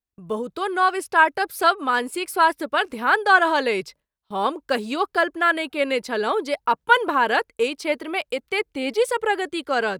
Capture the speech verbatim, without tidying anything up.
बहुतो नव स्टार्टअप सभ मानसिक स्वास्थ्य पर ध्यान दऽ रहल अछि! हम कहियो कल्पना नहि कयने छलहुँ जे अपन भारत एहि क्षेत्रमे एतेक तेजीसँ प्रगति करत।